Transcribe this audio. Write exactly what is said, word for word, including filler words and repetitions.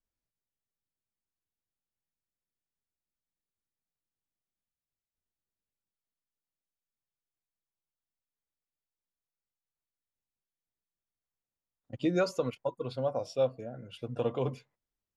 اكيد يا اسطى، مش هحط رسومات على السقف يعني، مش للدرجه دي.